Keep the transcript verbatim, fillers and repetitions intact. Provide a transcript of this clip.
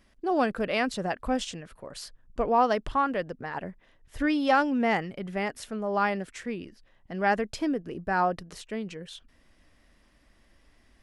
No one could answer that question, of course, but while they pondered the matter, three young men advanced from the line of trees, and rather timidly bowed to the strangers.